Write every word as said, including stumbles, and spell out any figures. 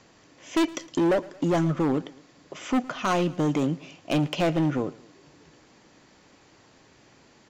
fifth Lok Yang Road, Fook Hai Building and Cavan Road.